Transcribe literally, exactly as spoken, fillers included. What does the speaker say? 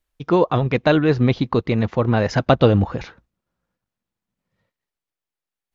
México, aunque tal vez México tiene forma de zapato de mujer.